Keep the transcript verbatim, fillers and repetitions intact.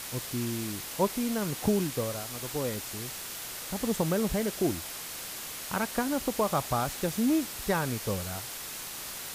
ότι ό,τι είναι cool τώρα, να το πω έτσι, κάποτε στο μέλλον θα είναι cool. Άρα κάνε αυτό που αγαπάς και ας μην πιάνει τώρα.